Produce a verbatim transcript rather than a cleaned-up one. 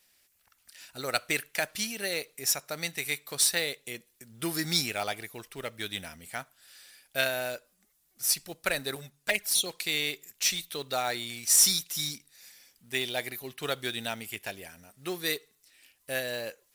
Allora, per capire esattamente che cos'è e dove mira l'agricoltura biodinamica, eh, si può prendere un pezzo che cito dai siti dell'agricoltura biodinamica italiana, dove eh,